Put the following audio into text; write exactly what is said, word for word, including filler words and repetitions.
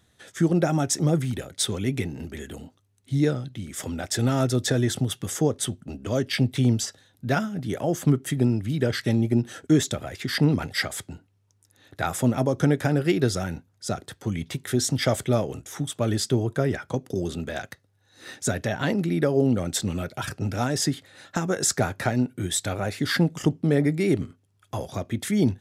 führen damals immer wieder zur Legendenbildung. Hier die vom Nationalsozialismus bevorzugten deutschen Teams, da die aufmüpfigen, widerständigen österreichischen Mannschaften. Davon aber könne keine Rede sein, sagt Politikwissenschaftler und Fußballhistoriker Jakob Rosenberg. Seit der Eingliederung neunzehnhundertachtunddreißig habe es gar keinen österreichischen Klub mehr gegeben. Auch Rapid Wien